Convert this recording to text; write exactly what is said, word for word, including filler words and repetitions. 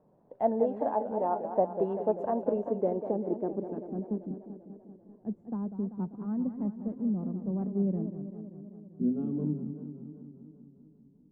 En leger-admiraal Fred Davids aan president Chandrika Persad Santokhi. Het staatshoofd gaf aan de gesten enorm te waarderen.